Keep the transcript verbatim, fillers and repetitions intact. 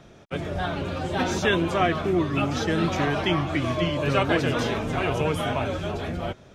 现在不如先决定比例的问题。他有时候会失败。